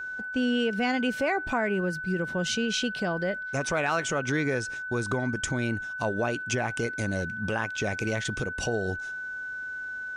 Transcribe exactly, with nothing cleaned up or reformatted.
The Vanity Fair party was beautiful. She she killed it. That's right. Alex Rodriguez was going between a white jacket and a black jacket. He actually put a pole